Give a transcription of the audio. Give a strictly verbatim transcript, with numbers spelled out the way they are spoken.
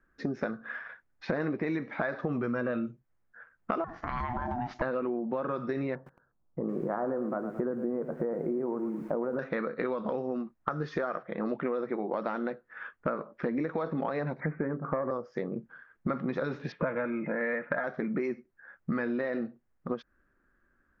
عشرين سنة، عشان بتقلب حياتهم بملل. خلاص يعني اشتغلوا بره الدنيا، يعني عالم بعد كده الدنيا يبقى فيها ايه، واولادك هيبقى ايه وضعهم، محدش يعرف يعني. ممكن ولادك يبقوا بعاد عنك، ف- فيجي لك وقت معين هتحس ان انت خلاص يعني ما مش قادر تشتغل، آه، فقاعد في البيت ملان.